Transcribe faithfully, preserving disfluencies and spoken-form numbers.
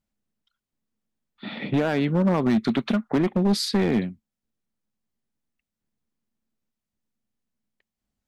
E aí, meu nobre, tudo tranquilo com você?